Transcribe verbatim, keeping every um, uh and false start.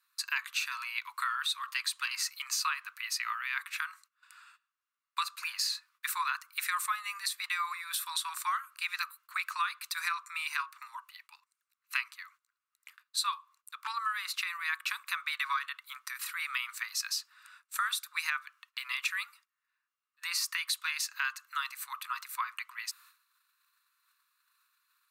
actually occurs or takes place inside the P C R reaction. But please, before that, if you're finding this video useful so far, give it a quick like to help me help more people. Thank you. So, the polymerase chain reaction can be divided into three main phases. First, we have denaturing. This takes place at ninety-four to ninety-five degrees.